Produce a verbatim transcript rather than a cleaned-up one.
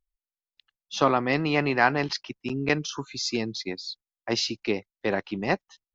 Solament hi aniran els qui tinguen suficiències; així que, per a Quimet...